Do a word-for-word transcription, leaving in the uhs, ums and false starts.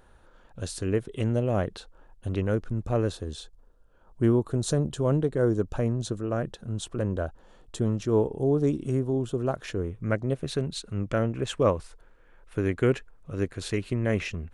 as to live in the light and in open palaces. We will consent to undergo the pains of light and splendour, to endure all the evils of luxury, magnificence, and boundless wealth, for the good of the Kosekin nation.